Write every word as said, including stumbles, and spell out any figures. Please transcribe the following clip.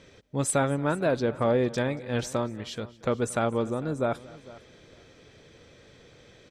مستقیما در جبهه‌های جنگ ارسال میشد تا به سربازان زخمی